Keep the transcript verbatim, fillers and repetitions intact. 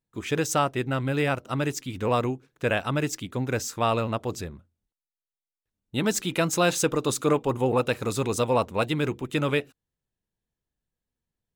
ku šedesát jedna miliard amerických dolarů, které americký kongres schválil na podzim. Německý kancléř se proto skoro po dvou letech rozhodl zavolat Vladimiru Putinovi